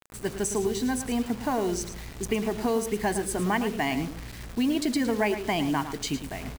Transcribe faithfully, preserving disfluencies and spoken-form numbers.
If the solution that's being proposed is being proposed because it's a money thing, we need to do the right thing, not the cheap thing.